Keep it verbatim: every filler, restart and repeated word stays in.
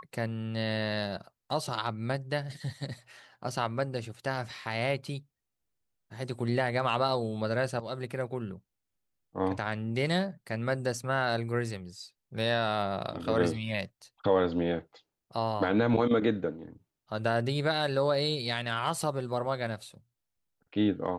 كان آه، أصعب مادة أصعب مادة شفتها في حياتي، حياتي كلها جامعة بقى ومدرسة وقبل كده كله. كانت اه. عندنا كان مادة اسمها algorithms، اللي هي الجوريزم. خوارزميات. خوارزميات. مع اه. انها مهمه جدا يعني. آه، ده دي بقى اللي هو ايه، يعني عصب البرمجة نفسه. اكيد اه